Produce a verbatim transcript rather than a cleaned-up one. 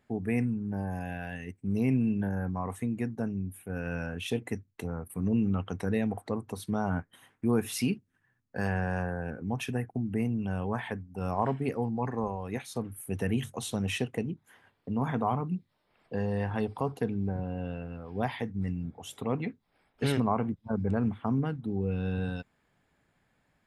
وبين آه، اتنين آه، معروفين جدا في شركة آه، فنون قتالية مختلطة اسمها يو اف سي. الماتش ده هيكون بين آه، واحد عربي، أول مرة يحصل في تاريخ أصلا الشركة دي إن واحد عربي آه، هيقاتل آه، واحد من أستراليا. اسم امم. العربي ده بلال محمد.